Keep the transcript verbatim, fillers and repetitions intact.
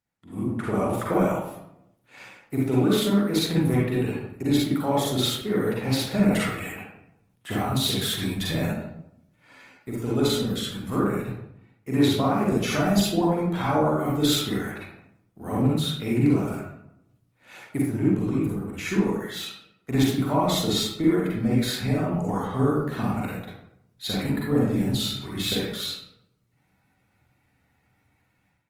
Luke twelve twelve. If the listener is convicted, it is because the Spirit has penetrated. John sixteen ten. If the listener is converted, it is by the transforming power of the Spirit. Romans eight eleven. If the new believer matures, it is because the Spirit makes him or her competent. Second Corinthians three six.